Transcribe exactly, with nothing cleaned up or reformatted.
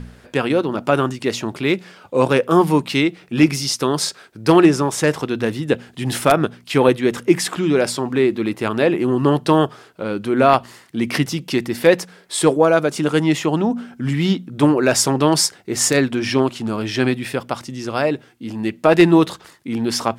Période, on n'a pas d'indication clé, aurait invoqué l'existence dans les ancêtres de David d'une femme qui aurait dû être exclue de l'assemblée de l'Éternel. Et on entend euh, de là les critiques qui étaient faites. Ce roi-là va-t-il régner sur nous? Lui dont l'ascendance est celle de gens qui n'auraient jamais dû faire partie d'Israël. Il n'est pas des nôtres. Il ne sera